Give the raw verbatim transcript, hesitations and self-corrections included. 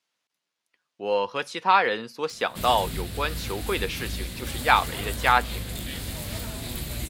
我和其他人所想到有关球会的事情就是亚维的家庭。